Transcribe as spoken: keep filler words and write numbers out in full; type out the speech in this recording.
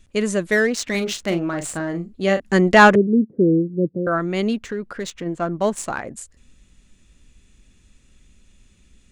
It is a very strange thing, my son, yet undoubtedly true that there are many true Christians on both sides.